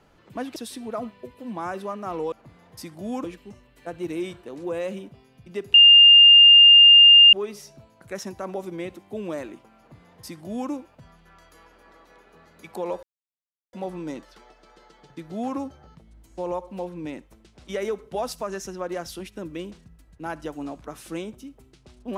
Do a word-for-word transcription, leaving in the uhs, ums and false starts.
Mas se eu segurar um pouco mais o analógico, seguro da direita, o R, e depois acrescentar movimento com o L. Seguro e coloco o movimento. Seguro, coloco o movimento. E aí eu posso fazer essas variações também na diagonal para frente, um